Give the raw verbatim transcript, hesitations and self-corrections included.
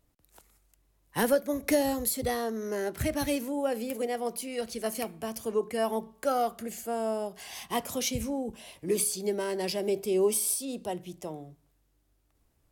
À votre bon cœur, monsieur, dame, préparez-vous à vivre une aventure qui va faire battre vos cœurs encore plus fort. Accrochez-vous, le cinéma n'a jamais été aussi palpitant.